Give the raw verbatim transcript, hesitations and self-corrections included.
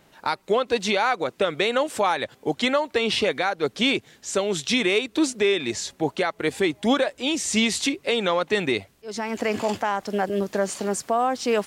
A conta de água também não falha. O que não tem chegado aqui são os direitos deles, porque a prefeitura insiste em não atender. Eu já entrei em contato na, no transporte, eu